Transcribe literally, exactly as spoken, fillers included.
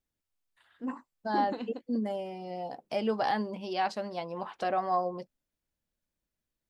فكان آه، قالوا بقى ان هي عشان يعني محترمة